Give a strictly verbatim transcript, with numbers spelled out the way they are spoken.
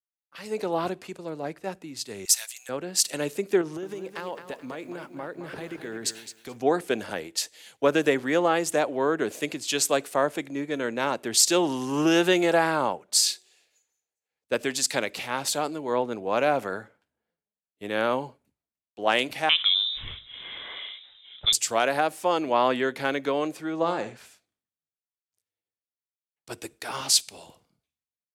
I think a lot of people are like that these days. Have you noticed? And I think they're living out that Martin Heidegger's Geworfenheit. Whether they realize that word or think it's just like Fahrvergnügen or not, they're still living it out. That they're just kind of cast out in the world and whatever, you know, blank house. Just try to have fun while you're kind of going through life. But the gospel